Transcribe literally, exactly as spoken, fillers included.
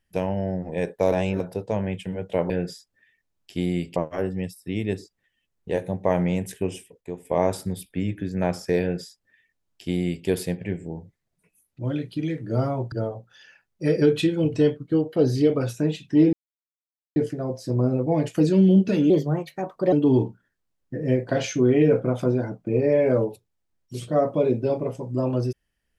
Então, é, tá ainda totalmente o meu trabalho que que faz as minhas trilhas e acampamentos que eu, que eu faço nos picos e nas serras que, que eu sempre vou. Olha que legal, legal. É, eu tive um tempo que eu fazia bastante trilha no final de semana. Bom, a gente fazia um montanhismo, a gente ficava procurando é, cachoeira para fazer rapel, buscava paredão para dar umas